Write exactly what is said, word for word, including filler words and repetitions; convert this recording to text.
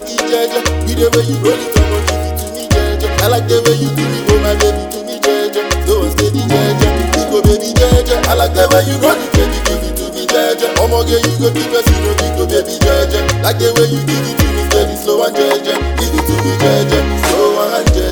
Jeje, with the way you roll it, I want give it to me, Jeje. I like the way you do it, oh my baby, to me, Jeje. Don't steady, Jeje, you go baby, Jeje. I like the way you roll it, baby, give it to me, Jeje. Oh my girl, you go keep us, you know, you go baby, Jeje. Like the way you give it to me, steady, slow and Jeje. Give it to me, Jeje, slow and Jeje.